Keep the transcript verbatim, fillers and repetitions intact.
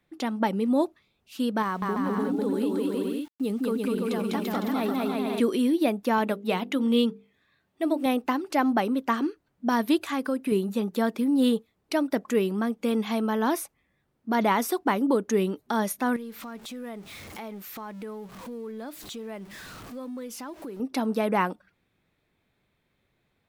trăm bảy mươi mốt, khi bà bốn mươi bốn tuổi. Những câu chuyện trong tác phẩm này chủ yếu dành cho độc giả trung niên. Năm một nghìn tám trăm bảy mươi tám, bà viết hai câu chuyện dành cho thiếu nhi trong tập truyện mang tên Hymalos. Bà đã xuất bản bộ truyện A Story for Children and for Those Who Love Children, gồm mười sáu quyển trong giai đoạn